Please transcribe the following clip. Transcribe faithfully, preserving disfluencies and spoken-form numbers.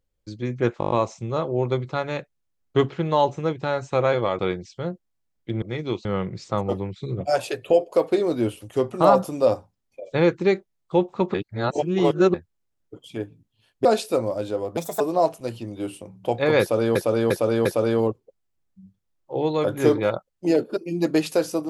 Biz bir defasında orada bir tane köprünün altında bir tane saray var, sarayın ismi. Bilmiyorum, neydi o? Bilmiyorum, İstanbul'da musunuz da. Ha şey Topkapı'yı mı diyorsun? Köprünün Ha, altında. evet, direkt Topkapı. Yani Silivri'de de- Olabilir. Şey. Beşiktaş'ta mı acaba? Beşiktaş adının altındaki mi diyorsun? Topkapı evet, Sarayı, evet, Sarayı, evet, Sarayı, evet. Sarayı. O olabilir köprü ya. yakın. Hem de Beşiktaş